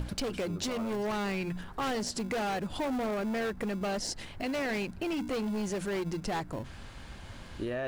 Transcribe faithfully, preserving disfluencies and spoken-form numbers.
to take a genuine, honest-to-God, homo Americanibus, and there ain't anything he's afraid to tackle. Yeah.